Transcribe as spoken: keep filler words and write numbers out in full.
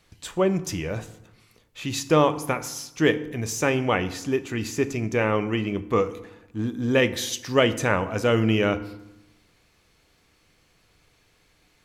twentieth, she starts that strip in the same way. She's literally sitting down, reading a book, legs straight out as only a